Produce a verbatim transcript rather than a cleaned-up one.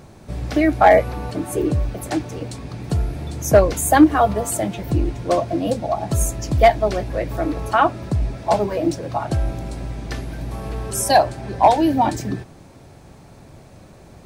clear part, you can see it's empty. So somehow this centrifuge will enable us to get the liquid from the top all the way into the bottom. So we always want to